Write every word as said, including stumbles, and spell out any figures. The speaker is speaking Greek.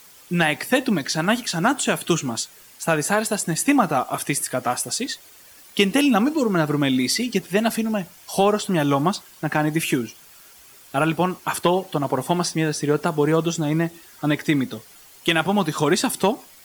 να εκθέτουμε ξανά και ξανά τους εαυτούς μας στα δυσάρεστα συναισθήματα αυτής της κατάστασης και εν τέλει να μην μπορούμε να βρούμε λύση γιατί δεν αφήνουμε χώρο στο μυαλό μας να κάνει diffuse. Άρα λοιπόν αυτό το να απορροφόμαστε μια δραστηριότητα μπορεί όντως να είναι ανεκτήμητο. Και να πούμε ότι χωρίς αυτό